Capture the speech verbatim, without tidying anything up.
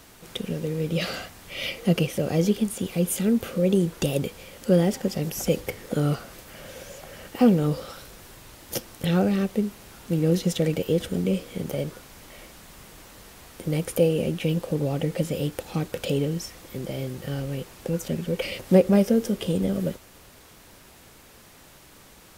to another video. Okay, so as you can see, I sound pretty dead. Well, that's because I'm sick. Uh, I don't know how it happened. My nose just started to itch one day, and then the next day I drank cold water because I ate hot potatoes, and then uh, my throat started to hurt. My, my throat's okay now, but